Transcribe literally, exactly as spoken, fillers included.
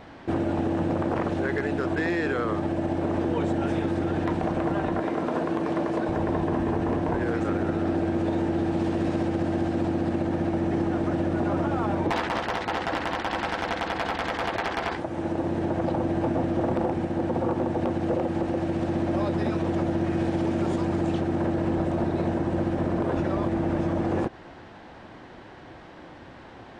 Mira qué lindo tiro. Uy, se la dio, se la dio.